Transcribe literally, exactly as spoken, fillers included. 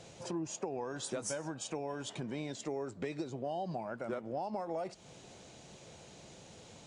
through stores, through yes. beverage stores, convenience stores, big as Walmart. I yep. mean, Walmart likes